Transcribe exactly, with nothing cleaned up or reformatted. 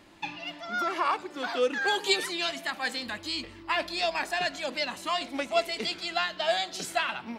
Vai rápido, doutor. O que o senhor está fazendo aqui? Aqui é uma sala de operações. Mas você tem que ir lá da antessala.